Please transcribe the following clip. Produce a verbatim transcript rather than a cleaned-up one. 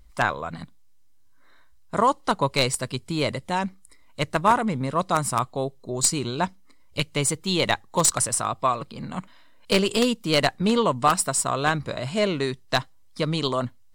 tällainen. Rottakokeistakin tiedetään, että varmimmin rotan saa koukkuu sillä, ettei se tiedä, koska se saa palkinnon. Eli ei tiedä, milloin vastassa on lämpöä ja hellyyttä ja milloin